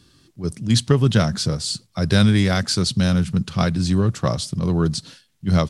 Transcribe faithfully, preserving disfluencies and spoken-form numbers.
with least privilege access, identity access management tied to zero trust. In other words, you have